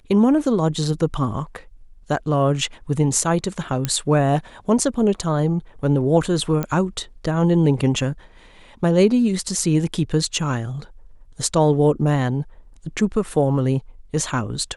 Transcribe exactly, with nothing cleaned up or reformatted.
In one of the lodges of the park, that lodge within sight of the house where, once upon a time, when the waters were out down in Lincolnshire, my lady used to see the keeper's child, the stalwart man, the trooper formerly, is housed.